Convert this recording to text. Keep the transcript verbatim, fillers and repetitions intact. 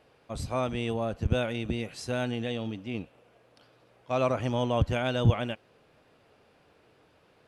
أصحابه وأتباعه بإحسان إلى يوم الدين. قال رحمه الله تعالى: وعن